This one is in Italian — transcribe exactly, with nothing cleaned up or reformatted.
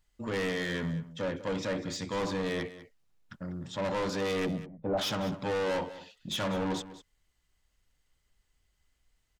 Comunque, cioè, poi sai, queste cose ehm, sono cose che lasciano un po', diciamo, lo